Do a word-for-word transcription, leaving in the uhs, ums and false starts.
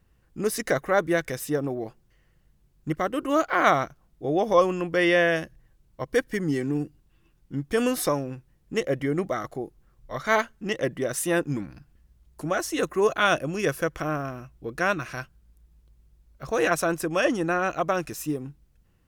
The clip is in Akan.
no sikakorabea kɛseɛ no wɔ. Nipa dodoɔ a wɔwɔ hɔ no bɛyɛ ɔpepe mmienu, mpem nson ne aduonu baako, ɔha ne aduasia num. Kumasi yɛ kuro a emu yɛ fɛ paa wɔ Ghana ha. Ɛhɔ yɛ asantemaa nyinaa abankɛseɛ mu.